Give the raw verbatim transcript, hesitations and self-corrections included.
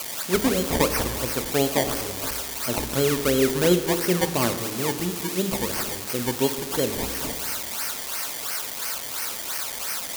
With the enforcement of the four Gospels, I suppose there is no book in the Bible more deeply interesting than the book of Genesis.